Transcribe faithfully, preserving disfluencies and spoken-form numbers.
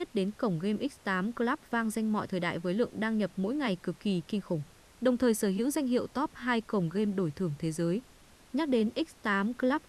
đến cổng Game X tám Club vang danh mọi thời đại với lượng đăng nhập mỗi ngày cực kỳ kinh khủng, đồng thời sở hữu danh hiệu top hai cổng game đổi thưởng thế giới. Nhắc đến X tám Club,